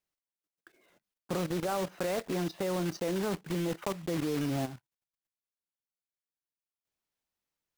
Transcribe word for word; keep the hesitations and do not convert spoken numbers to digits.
Prodigà el fred i ens féu encendre el primer foc de llenya.